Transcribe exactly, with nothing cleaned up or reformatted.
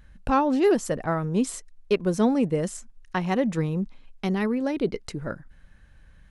Pardieu, said Aramis. It was only this. I had a dream, and I related it to her.